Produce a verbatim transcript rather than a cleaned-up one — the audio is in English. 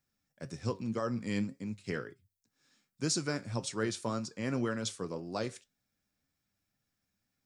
at the Hilton Garden Inn in Cary. This event helps raise funds and awareness for the life